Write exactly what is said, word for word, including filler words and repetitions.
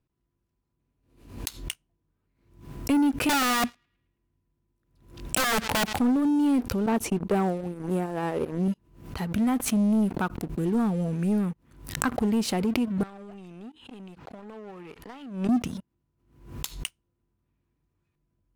Ẹnikẹ́ni ẹnìkọ̀ọ̀kan ló ní ẹ̀tọ́ láti dá ohun ìní ara rẹ̀ ní tàbí láti ní ìpapọ̀ pẹ̀lú àwọn mìíràn. A kò lè ṣàdédé gba ohun ìní ẹnìkan lọ́wọ́ rẹ̀ láì nídìí.